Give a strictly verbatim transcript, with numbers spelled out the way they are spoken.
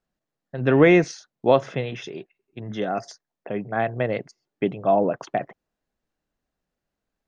And the race was finished in just thirty-nine minutes, beating all expectations.